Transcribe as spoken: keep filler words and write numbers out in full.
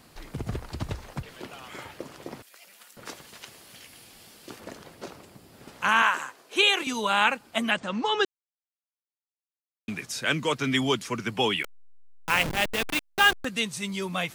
Ah, here you are, and at the moment... And gotten the wood for the bow. I had every confidence in you, my friend.